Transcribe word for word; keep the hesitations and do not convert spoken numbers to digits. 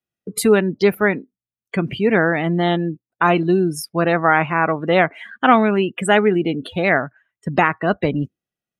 to a different computer, and then I lose whatever I had over there. I don't really, because I really didn't care to back up anything.